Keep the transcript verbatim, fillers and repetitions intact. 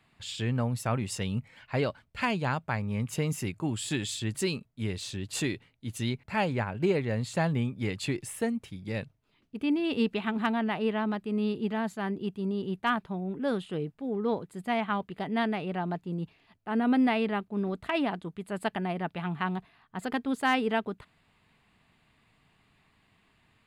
食农小旅行，还有泰雅百年迁徙故事实境也实趣，以及泰雅猎人山林野趣森体验。Itini i pihanghanga na ira matini irasan itini i Datong热水部落只在好比干那那 ira matini tanaman na ira kuno Taya tu pizza sa na ira pihanghanga asaka tu sa ira ku